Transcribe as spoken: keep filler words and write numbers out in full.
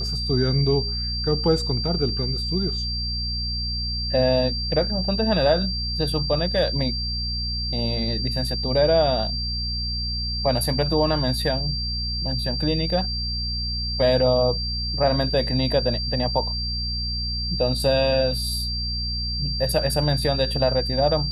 estás estudiando, ¿qué me puedes contar del plan de estudios? Eh, creo que es bastante general. Se supone que mi, mi licenciatura era, bueno, siempre tuvo una mención, mención clínica, pero realmente de clínica teni- tenía poco. Entonces, esa, esa mención de hecho la retiraron